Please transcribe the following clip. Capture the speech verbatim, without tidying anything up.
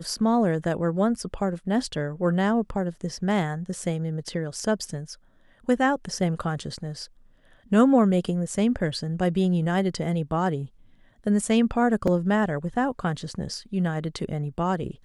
smaller that were once a part of Nestor were now a part of this man, the same immaterial substance, without the same consciousness, no more making the same person by being united to any body, than the same particle of matter without consciousness united to any body.